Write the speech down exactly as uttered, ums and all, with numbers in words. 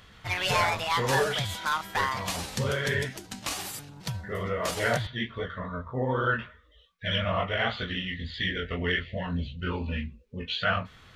In reality, I'm hooked with small fry. Play. Go to Audacity, click on record, and in Audacity you can see that the waveform is building, which sounds